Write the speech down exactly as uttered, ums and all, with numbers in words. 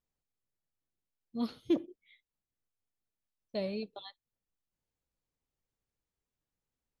सही बात।